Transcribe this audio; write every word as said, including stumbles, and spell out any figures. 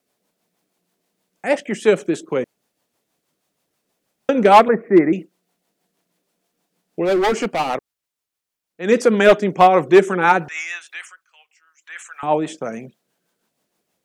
Ask yourself this question. Ungodly city where they worship idols, and it's a melting pot of different ideas, different cultures, different all these things.